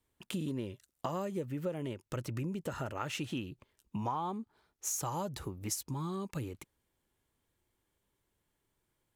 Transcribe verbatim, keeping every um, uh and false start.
कीने आयविवरणे प्रतिबिम्बितः राशिः मां साधु विस्मापयति।